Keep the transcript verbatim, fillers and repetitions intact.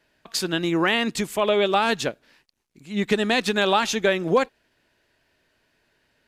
oxen and he ran to follow Elijah. You can imagine Elisha going, what?